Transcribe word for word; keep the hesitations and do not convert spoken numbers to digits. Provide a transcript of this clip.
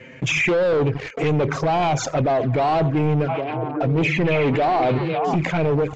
showed in the class about God being a missionary God, he kind of went